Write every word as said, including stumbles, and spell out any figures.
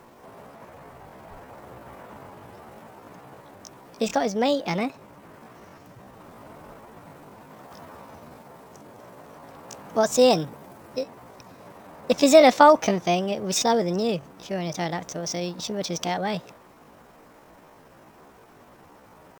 He's got his mate, hasn't he? What's he in? If he's in a Falcon thing, it will be slower than you if you're in a pterodactyl, so you should just get away.